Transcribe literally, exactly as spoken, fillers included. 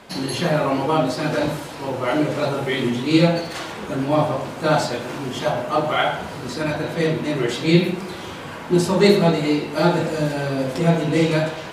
من شهر رمضان لسنة ألف وأربعمائة وثلاثة وأربعين هجرية الموافق التاسع من شهر أربعة لسنة ألفين واثنين وعشرين. نستضيف هذه في هذه الليلة